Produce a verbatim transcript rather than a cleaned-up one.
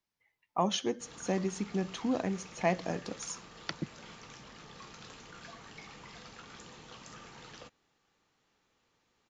Auschwitz sei die Signatur eines Zeitalters.